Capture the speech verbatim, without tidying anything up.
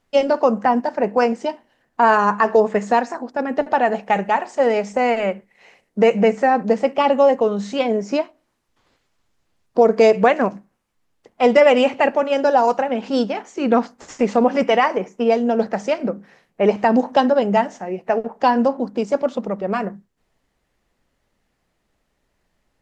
yendo con tanta frecuencia a, a confesarse justamente para descargarse de ese, de, de esa- de ese cargo de conciencia, porque, bueno, él debería estar poniendo la otra mejilla si, nos, si somos literales, y él no lo está haciendo. Él está buscando venganza y está buscando justicia por su propia mano.